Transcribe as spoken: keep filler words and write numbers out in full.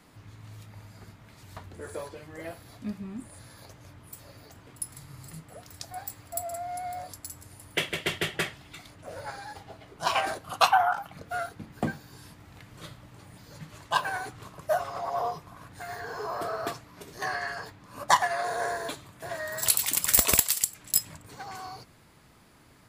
They're felt in, Maria? Mm-hmm.